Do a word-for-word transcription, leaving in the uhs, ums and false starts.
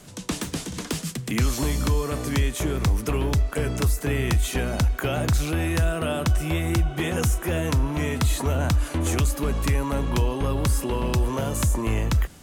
Южный город, вечер, вдруг эта встреча. Как же я рад ей бесконечно. Чувства те на голову, словно снег.